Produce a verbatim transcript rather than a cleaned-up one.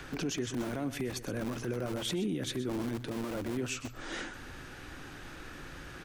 Nosotros, y es una gran fiesta, la hemos celebrado así y ha sido un momento maravilloso.